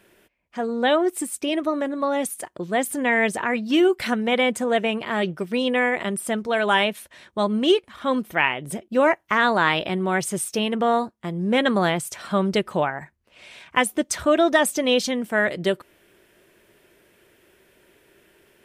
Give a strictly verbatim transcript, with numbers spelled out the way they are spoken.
Hello, Sustainable Minimalist listeners. Are you committed to living a greener and simpler life? Well, meet Home Threads, your ally in more sustainable and minimalist home decor. As the total destination for decor